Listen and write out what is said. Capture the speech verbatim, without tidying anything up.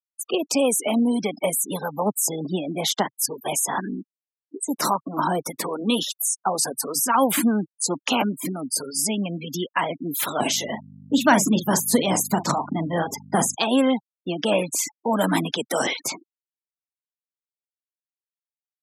Sketes ermüdet es, ihre Wurzeln hier in der Stadt zu wässern. Diese Trockenhäute tun nichts, außer zu saufen, zu kämpfen und zu singen wie die alten Frösche. Ich weiß nicht, was zuerst vertrocknen wird, das Ale, ihr Geld oder meine Geduld.